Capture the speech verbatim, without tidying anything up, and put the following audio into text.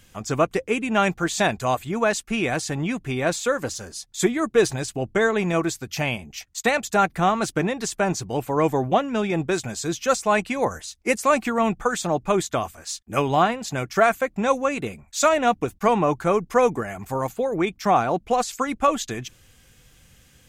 of up to eighty-nine percent off U S P S and U P S services, so your business will barely notice the change. Stamps dot com has been indispensable for over one million businesses just like yours. It's like your own personal post office. No lines, no traffic, no waiting. Sign up with promo code PROGRAM for a four-week trial plus free postage